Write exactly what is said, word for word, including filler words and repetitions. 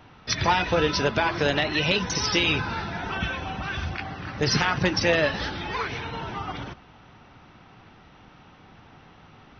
Flat foot into the back of the net. You hate to see this happen to